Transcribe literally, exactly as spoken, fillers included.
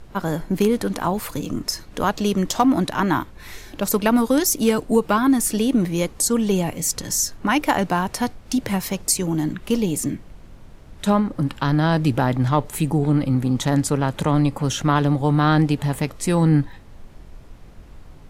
Wild und aufregend. Dort leben Tom und Anna. Doch so glamourös ihr urbanes Leben wirkt, so leer ist es. Maike Albart hat Die Perfektionen gelesen. Tom und Anna, die beiden Hauptfiguren in Vincenzo Latronicos schmalem Roman Die Perfektionen,